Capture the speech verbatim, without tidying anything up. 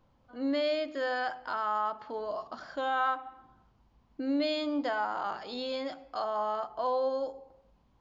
梅子啊普和 min 的音呃 o